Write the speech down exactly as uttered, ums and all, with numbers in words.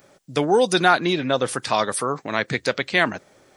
The world did not need another photographer when I picked up a camera.